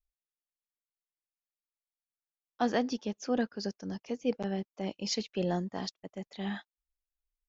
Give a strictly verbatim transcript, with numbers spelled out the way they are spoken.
Az egyiket szórakozottan a kezébe vette, és egy pillantást vetett rá.